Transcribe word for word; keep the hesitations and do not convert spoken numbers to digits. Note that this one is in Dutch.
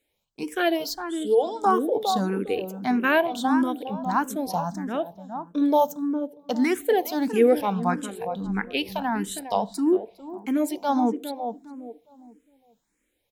Ik ga dus zondag op solo date. En waarom zondag in plaats van zaterdag? Omdat, omdat het ligt er natuurlijk heel erg aan wat je gaat doen. Maar ik ga naar een stad toe. En als ik dan op